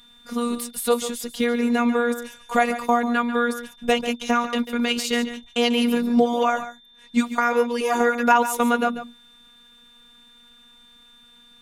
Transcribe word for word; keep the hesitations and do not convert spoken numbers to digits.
includes social security numbers, credit card numbers, bank account information, and even more. You probably heard about some of the